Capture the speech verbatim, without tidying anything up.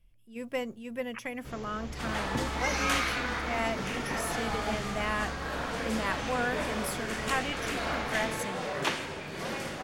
you've been you've been a trainer for a long time. What made you get interested in that in that work, and sort of how did you progress in it?